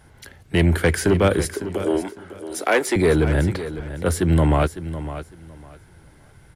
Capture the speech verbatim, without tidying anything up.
Neben Quecksilber ist Brom das einzige Element, das im Normal